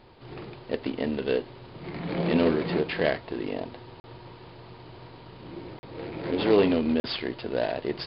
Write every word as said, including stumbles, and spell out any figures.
at the end of it in order to attract to the end. There's really no mystery to that. It's